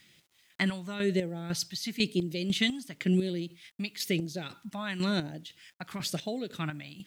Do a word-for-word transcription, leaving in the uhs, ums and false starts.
And although there are specific inventions that can really mix things up, by and large, across the whole economy,